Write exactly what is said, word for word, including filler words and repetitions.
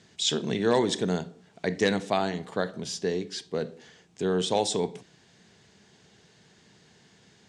Certainly, you're always going to identify and correct mistakes, but there's also a